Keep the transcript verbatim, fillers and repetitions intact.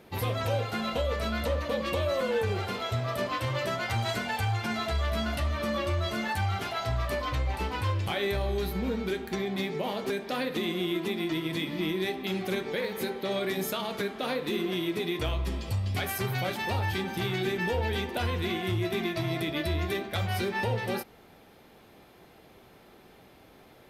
Hai auzi mândră când îi bate, tai ri ri ri ri ri ri ri, intră pețători în sate, tai ri ri ri da. Hai să faci placintile moi, tai ri ri ri ri ri ri ri, cam să popos.